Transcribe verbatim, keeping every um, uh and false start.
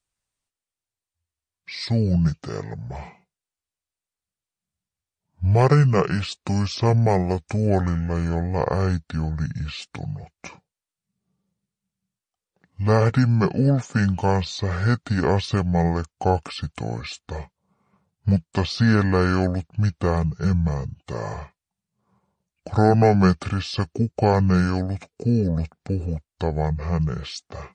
Suunnitelma. Marina istui samalla tuolilla, jolla äiti oli istunut. Lähdimme Ulfin kanssa heti asemalle kaksitoista, mutta siellä ei ollut mitään emäntää. Kronometrissä kukaan ei ollut kuullut puhuttavan hänestä.